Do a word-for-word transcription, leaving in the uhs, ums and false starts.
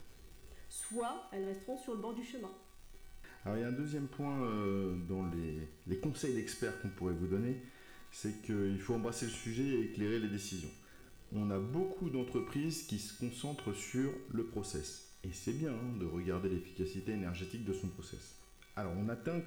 soit elles resteront sur le bord du chemin. Alors il y a un deuxième point euh, dans les, les conseils d'experts qu'on pourrait vous donner, c'est qu'il faut embrasser le sujet et éclairer les décisions. On a beaucoup d'entreprises qui se concentrent sur le process. Et c'est bien hein, de regarder l'efficacité énergétique de son process. Alors on atteint